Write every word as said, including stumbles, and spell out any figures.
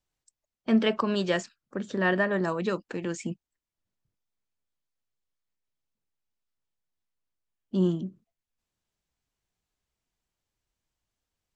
entre comillas, porque la verdad lo lavo yo, pero sí. Y